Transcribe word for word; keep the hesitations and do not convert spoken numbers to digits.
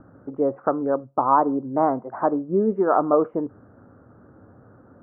from your body meant and how to use your emotions